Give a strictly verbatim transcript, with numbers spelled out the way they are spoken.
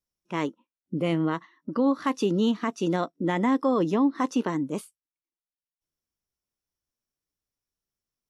会、電話 ごはちにはちのななごよんはち 番です。